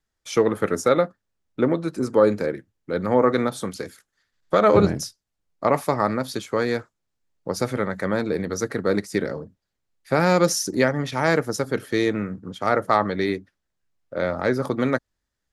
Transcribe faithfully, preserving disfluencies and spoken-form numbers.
الشغل في الرسالة لمدة أسبوعين تقريبا، لأن هو الراجل نفسه مسافر. فأنا تمام. قلت أرفه عن نفسي شوية وأسافر أنا كمان، لأني بذاكر بقالي كتير قوي. فبس يعني مش عارف أسافر فين، مش عارف أعمل إيه. آه عايز أخد منك